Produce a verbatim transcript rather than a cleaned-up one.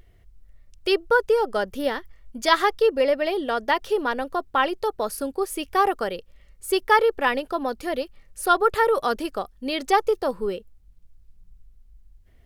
ତିବ୍ବତୀୟ ଗଧିଆ, ଯାହାକି ବେଳେବେଳେ ଲଦାଖୀମାନଙ୍କ ପାଳିତ ପଶୁଙ୍କୁ ଶିକାର କରେ, ଶିକାରୀ ପ୍ରାଣୀଙ୍କ ମଧ୍ୟରେ ସବୁଠାରୁ ଅଧିକ ନିର୍ଯାତିତ ହୁଏ ।